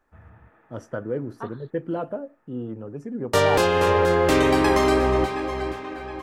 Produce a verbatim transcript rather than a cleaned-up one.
Hasta luego. Usted le Ah, mete plata y no le sirvió para nada.